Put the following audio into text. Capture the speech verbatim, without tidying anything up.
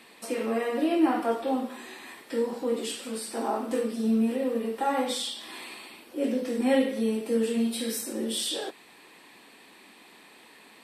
Первое время, а потом ты уходишь просто в другие миры, улетаешь, идут энергии, ты уже не чувствуешь